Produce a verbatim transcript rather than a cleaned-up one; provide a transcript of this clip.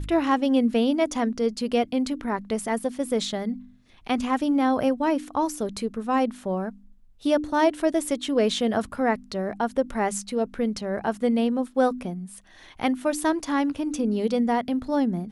After having in vain attempted to get into practice as a physician, and having now a wife also to provide for, he applied for the situation of corrector of the press to a printer of the name of Wilkins, and for some time continued in that employment.